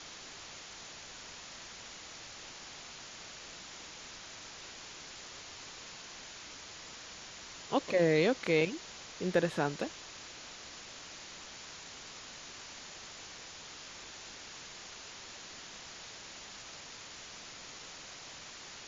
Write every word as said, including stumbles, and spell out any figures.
Ok, ok. Interesante.